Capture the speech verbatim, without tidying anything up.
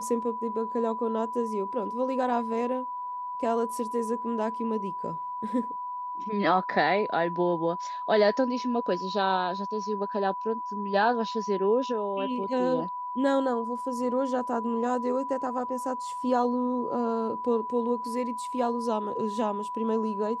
sempre a pedir bacalhau com natas e eu, pronto, vou ligar à Vera, que ela de certeza que me dá aqui uma dica. Hum, Ok, olha, boa, boa. Olha, então diz-me uma coisa, já, já tens aí o bacalhau pronto, molhado, vais fazer hoje ou é para E, outro ah, dia? não, não, vou fazer hoje, já está demolhado. Eu até estava a pensar desfiá-lo, ah, pô- pô-lo a cozer e desfiá-lo já, ma- já, mas primeiro liguei-te